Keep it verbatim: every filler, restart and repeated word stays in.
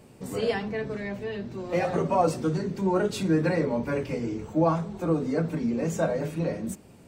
Sì, anche la coreografia del tour. E a proposito del tour, ci vedremo perché il quattro di aprile sarai a Firenze.